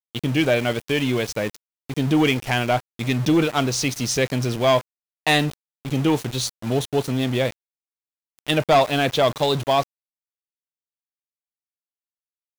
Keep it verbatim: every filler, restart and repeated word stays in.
You can do that in over thirty U S states. You can do it in Canada. You can do it at under sixty seconds as well. And you can do it for just more sports in the N B A. N F L, N H L, college basketball.